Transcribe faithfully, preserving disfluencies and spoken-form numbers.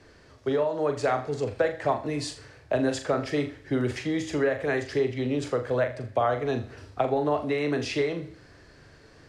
We all know examples of big companies in this country who refuse to recognise trade unions for collective bargaining. I will not name and shame